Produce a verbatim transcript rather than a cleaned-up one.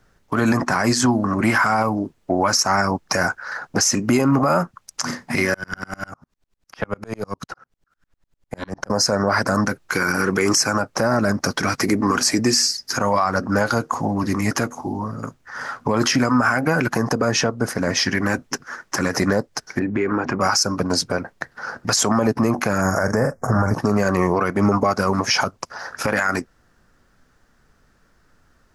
كل اللي انت عايزه ومريحة و- وواسعة وبتاع. بس البي ام بقى هي شبابية اكتر. يعني انت مثلا واحد عندك أربعين سنة بتاع، لا انت تروح تجيب مرسيدس تروق على دماغك ودنيتك و... ولا تشيل هم حاجة. لكن انت بقى شاب في العشرينات تلاتينات، البي ام هتبقى احسن بالنسبة لك. بس هما الاتنين كأداء، هما الاتنين يعني قريبين من بعض اوي، مفيش حد فارق عن